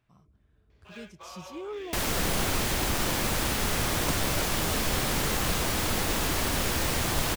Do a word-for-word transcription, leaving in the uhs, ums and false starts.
아 그게 이제 지지율로